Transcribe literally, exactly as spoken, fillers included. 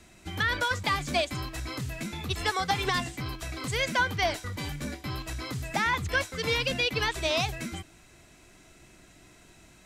マンボスターズです。一度戻ります。ツーストンプ。さあ少し積み上げていきますね。